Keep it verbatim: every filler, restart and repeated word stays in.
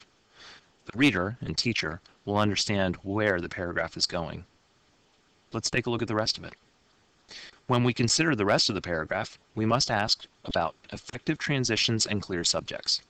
The reader and teacher will understand where the paragraph is going. Let's take a look at the rest of it. When we consider the rest of the paragraph, we must ask about effective transitions and clear subjects.